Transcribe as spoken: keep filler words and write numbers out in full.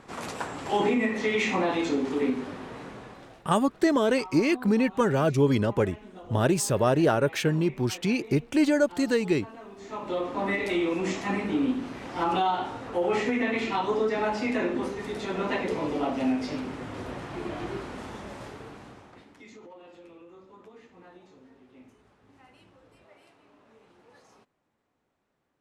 અભિનેત્રી સોનાલી ચૌધરી. આ વખતે મારે એક મિનિટ પણ રાહ જોવી ન પડી. મારી સવારી આરક્ષણની પુષ્ટિ એટલી ઝડપથી થઈ ગઈ! এই অনুষ্ঠানে তিনি আমরা অবশ্যই তাকে স্বাগত জানাচ্ছি, তার উপস্থিতির জন্য তাকে ধন্যবাদ জানাচ্ছি. কিছু বলার জন্য অনুরোধ করব সোনালী চৌধুরীকে.